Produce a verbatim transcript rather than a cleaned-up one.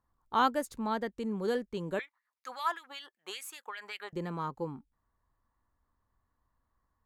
August மாதத்தின் முதல் திங்கள் துவாலுவில் தேசிய குழந்தைகள் தினமாகும்.